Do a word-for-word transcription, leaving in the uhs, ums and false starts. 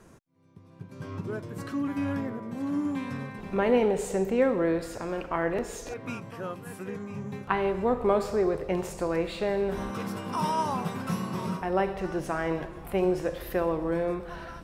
It's cool if you're in the mood. My name is Cynthia Roos. I'm an artist. I work mostly with installation. I like to design things that fill a room.